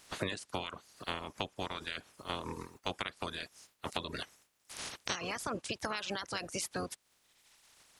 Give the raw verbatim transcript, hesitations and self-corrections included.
neskôr, po porode, po prechode a podobne. A ja som čítala, že na to existujú